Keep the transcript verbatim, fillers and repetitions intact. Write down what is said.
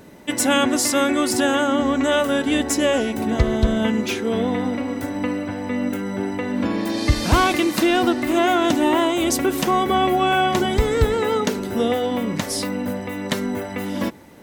Every time the sun goes down, I'll let you take control. I can feel the paradise before my world implodes.